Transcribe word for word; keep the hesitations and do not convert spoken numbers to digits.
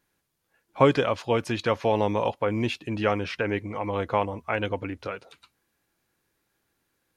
Heute erfreut sich der Vorname auch bei nicht-indianischstämmigen Amerikanern einiger Beliebtheit.